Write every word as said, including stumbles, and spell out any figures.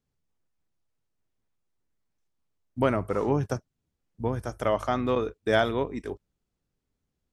Bueno, pero vos estás, vos estás trabajando de de algo y te